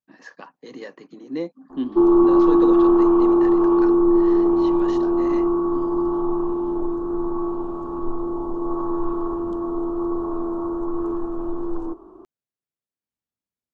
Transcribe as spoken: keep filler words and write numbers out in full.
ですか、エリア的にね。うん、だからそういうところちょっと行ってみたりとかしましたね。